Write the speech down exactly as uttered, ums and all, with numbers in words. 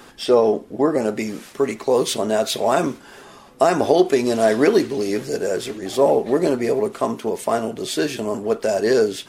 So we're going to be pretty close on that. So I'm I'm hoping, and I really believe that as a result, we're going to be able to come to a final decision on what that is